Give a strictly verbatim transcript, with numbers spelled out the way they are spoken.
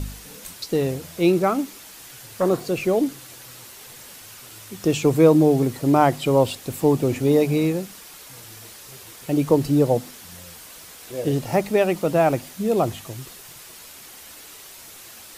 de ingang van het station. Het is zoveel mogelijk gemaakt zoals de foto's weergeven. En die komt hierop. Dit is het hekwerk wat dadelijk hier langs komt.